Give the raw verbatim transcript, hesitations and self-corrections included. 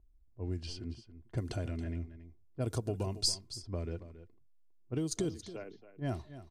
but we just didn't come tight on any. Got a couple bumps. That's about it. But it was good. Yeah.